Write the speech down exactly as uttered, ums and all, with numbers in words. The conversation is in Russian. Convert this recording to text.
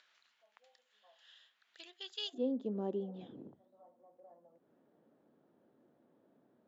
переведи деньги марине